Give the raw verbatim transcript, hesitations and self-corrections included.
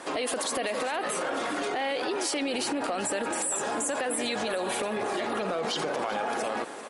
Już od czterech lat i dzisiaj mieliśmy koncert z okazji jubileuszu. Jak wyglądały przygotowania do całego?